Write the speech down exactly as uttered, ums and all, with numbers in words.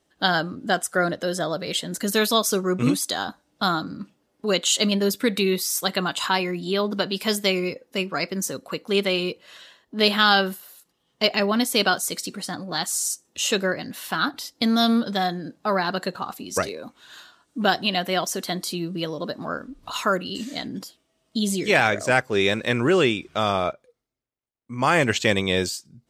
um, that's grown at those elevations. Because there's also Robusta, mm-hmm. um, which, I mean, those produce like a much higher yield, but because they, they ripen so quickly, they they have, I, I want to say about sixty percent less sugar and fat in them than Arabica coffees right. do. But, you know, they also tend to be a little bit more hardy and easier. Yeah, exactly. And and really, uh, my understanding is